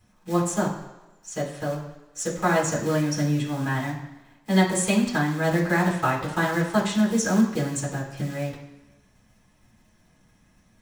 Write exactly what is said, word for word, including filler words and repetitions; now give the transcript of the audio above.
"What's up?" said Philip, surprised at William's unusual manner, and at the same time rather gratified to find a reflection of his own feelings about Kinraid.